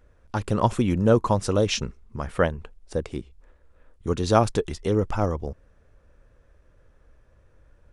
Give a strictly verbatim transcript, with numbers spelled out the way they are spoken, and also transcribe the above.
"I can offer you no consolation, my friend," said he. "Your disaster is irreparable."